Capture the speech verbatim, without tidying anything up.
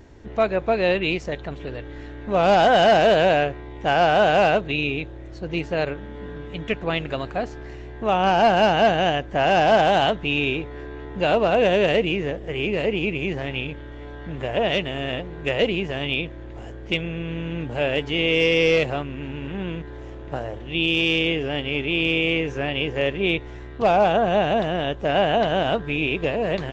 Paga, paga, re, set comes together. Va, ta, vi. So these are intertwined gamakas. Va, ta, vi. Ga, va, ga, ri, za, ri, ga, ri, ri, za, ni. Ga, na, ga, ri, za, ni. Patim bhajeham. Pari, za, ni, ri, za, ni, za, ri. Va, ta, vi, ga, na.